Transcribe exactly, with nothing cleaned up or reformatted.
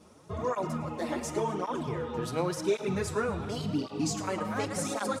World, what the heck's going on here? There's no escaping this room. Maybe he's trying to fake us out.